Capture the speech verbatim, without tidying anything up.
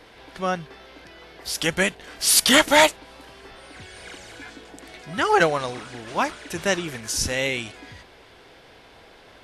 Come on. Skip it! Skip it! No, I don't want to... What did that even say?